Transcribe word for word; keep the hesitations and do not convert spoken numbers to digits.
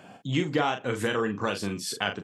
you've got a veteran presence at the